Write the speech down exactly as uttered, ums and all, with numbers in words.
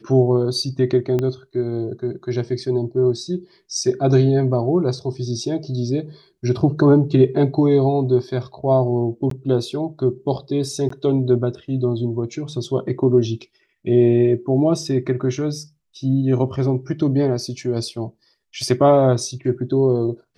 Pour euh, citer quelqu'un d'autre que, que, que j'affectionne un peu aussi, c'est Adrien Barraud, l'astrophysicien, qui disait: je trouve quand même qu'il est incohérent de faire croire aux populations que porter cinq tonnes de batterie dans une voiture, ça soit écologique. Et pour moi, c'est quelque chose qui représente plutôt bien la situation. Je sais pas si tu es plutôt euh,